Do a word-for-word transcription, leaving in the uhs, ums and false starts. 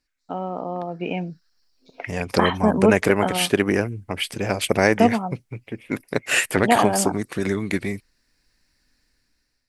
اه اه بي ام. يعني انت لما احسن، ربنا بص يكرمك اه. تشتري بي ام، أنا بشتريها عشان عادي. طبعا. انت معاك لا لا لا. خمسمية مليون جنيه.